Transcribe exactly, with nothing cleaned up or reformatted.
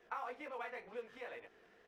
เอ้าไอ้เหี้ยมาไว้ใจกูเรื่องเหี้ยอะไรเนี่ย